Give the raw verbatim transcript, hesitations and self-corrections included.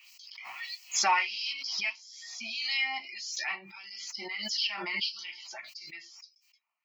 Said Yassine ist ein palästinensischer Menschenrechtsaktivist.